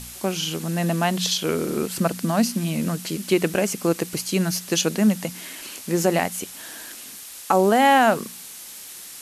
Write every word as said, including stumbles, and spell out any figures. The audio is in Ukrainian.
Також вони не менш смертоносні, ну, ті, ті депресії, коли ти постійно сидиш один і ти в ізоляції. Але